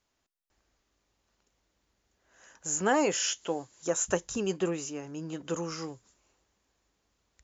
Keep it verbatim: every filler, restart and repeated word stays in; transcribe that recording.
знаешь что я с такими друзьями не дружу